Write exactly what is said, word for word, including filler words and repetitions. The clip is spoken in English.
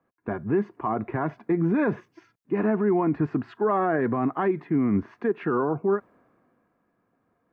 that this podcast exists. Get everyone to subscribe on iTunes, Stitcher, or wherever.